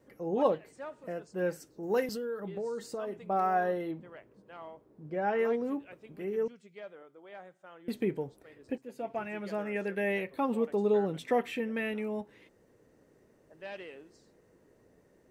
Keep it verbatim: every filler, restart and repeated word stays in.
look at this laser boresight by Gaia Loop. Gaia Loop. These people picked this up on Amazon the other day. It comes with a little instruction manual. And that is